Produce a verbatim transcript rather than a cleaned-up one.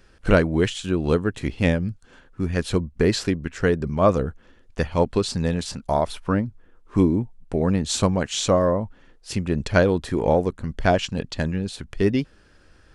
Could I wish to deliver to him who had so basely betrayed the mother the helpless and innocent offspring, who, born in so much sorrow, seemed entitled to all the compassionate tenderness of pity?